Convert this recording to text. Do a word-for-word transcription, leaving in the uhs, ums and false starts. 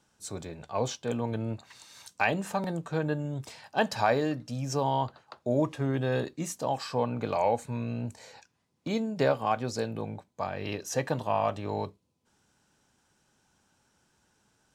zu den Ausstellungen einfangen können. Ein Teil dieser O-Töne ist auch schon gelaufen in der Radiosendung bei Second Radio.